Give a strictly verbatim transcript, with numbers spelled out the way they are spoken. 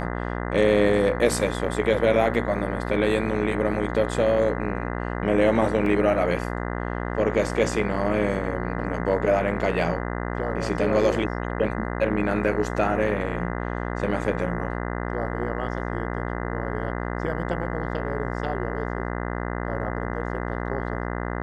eh, es eso. Sí que es verdad que cuando me estoy leyendo un libro muy tocho, me leo más de un libro a la vez, porque es que si no eh, me puedo quedar encallado. Claro, y si tengo dos libros que no terminan de gustar, eh, se me hace eterno. Claro, y además así tienes una variedad. Sí, a mí también me gusta leer ensayo a veces para aprender ciertas cosas.